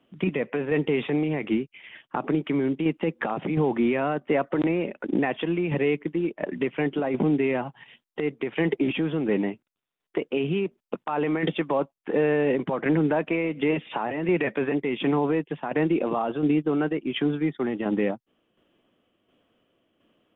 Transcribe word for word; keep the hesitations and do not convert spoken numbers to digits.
ਦੀ representation ਨਹੀਂ ਹੈਗੀ। ਆਪਣੀ ਕਮਿਊਨਿਟੀ ਇੱਥੇ ਕਾਫੀ ਹੋ ਗਈ ਆ ਅਤੇ ਆਪਣੇ ਨੈਚੁਰਲੀ ਹਰੇਕ ਦੀ ਡਿਫਰੈਂਟ ਲਾਈਫ ਹੁੰਦੇ ਆ ਅਤੇ ਡਿਫਰੈਂਟ ਇਸ਼ੂਜ਼ ਹੁੰਦੇ ਨੇ ਅਤੇ ਇਹੀ ਪਾਰਲੀਮੈਂਟ 'ਚ ਬਹੁਤ ਇੰਪੋਰਟੈਂਟ ਹੁੰਦਾ ਕਿ ਜੇ ਸਾਰਿਆਂ ਦੀ ਰਿਪਰੈਜ਼ੈਂਟੇਸ਼ਨ ਹੋਵੇ ਅਤੇ ਸਾਰਿਆਂ ਦੀ ਆਵਾਜ਼ ਹੁੰਦੀ ਤਾਂ ਉਹਨਾਂ ਦੇ ਇਸ਼ੂਜ਼ ਵੀ ਸੁਣੇ ਜਾਂਦੇ ਆ।